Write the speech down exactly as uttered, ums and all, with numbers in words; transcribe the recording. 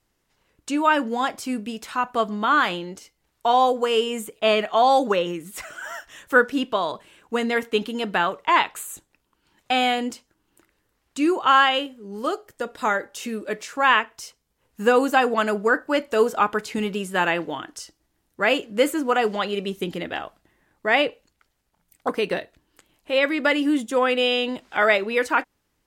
Do I want to be top of mind always and always for people when they're thinking about X? And do I look the part to attract those I want to work with, those opportunities that I want, right? This is what I want you to be thinking about, right? Okay, good. Hey, everybody who's joining. All right, we are talking